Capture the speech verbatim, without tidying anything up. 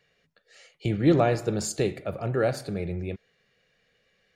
He realized the mistake of underestimating the